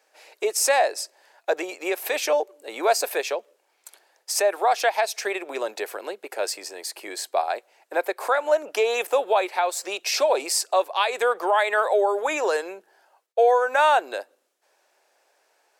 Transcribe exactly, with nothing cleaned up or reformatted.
It says, uh, the, the official, a U S official, said Russia has treated Whelan differently because he's an accused spy, and that the Kremlin gave the White House the choice of either Griner or Whelan, or none.